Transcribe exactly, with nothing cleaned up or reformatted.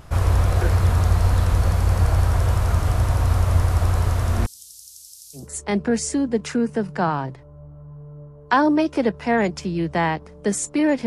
And pursue the truth of God. I'll make it apparent to you that the Spirit